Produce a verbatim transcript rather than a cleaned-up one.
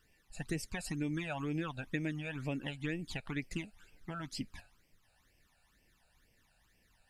Cette espèce est nommée en l'honneur de Emanuel von Haygen qui a collecté l'holotype.